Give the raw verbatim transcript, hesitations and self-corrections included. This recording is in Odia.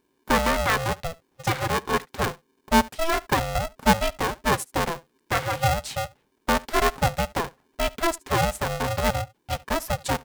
ତାହା ନାମଟି ଯାହାର ଅର୍ଥ